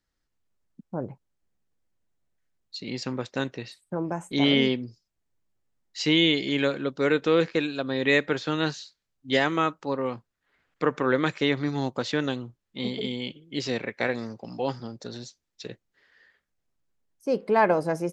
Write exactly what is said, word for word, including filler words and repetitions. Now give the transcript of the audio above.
Híjole, Sí, son bastantes. son bastantes. Y sí, y lo, lo peor de todo es que la mayoría de personas llama por, por problemas que ellos mismos ocasionan y, y, y se recargan con vos, ¿no? Entonces, sí. Sí, claro, o sea, si